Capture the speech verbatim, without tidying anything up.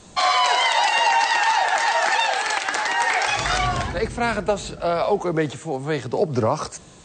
Ik vraag het als, uh, ook een beetje vanwege de opdracht.